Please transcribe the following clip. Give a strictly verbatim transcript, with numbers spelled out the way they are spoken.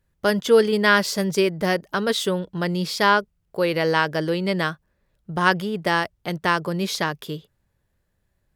ꯄꯟꯆꯣꯂꯤꯅ ꯁꯟꯖꯌ ꯗꯠ ꯑꯃꯁꯨꯡ ꯃꯅꯤꯁꯥ ꯀꯣꯏꯔꯥꯂꯥꯒ ꯂꯣꯏꯅꯅ ꯕꯥꯘꯤꯗ ꯑꯦꯟꯇꯥꯒꯣꯅꯤꯁꯠ ꯁꯥꯈꯤ꯫